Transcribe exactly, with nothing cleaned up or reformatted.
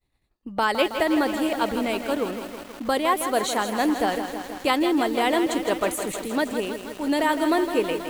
बालेट्टनमध्ये अभिनय करून बऱ्याच वर्षांनंतर त्याने मल्याळम चित्रपटसृष्टीमध्ये पुनरागमन केले.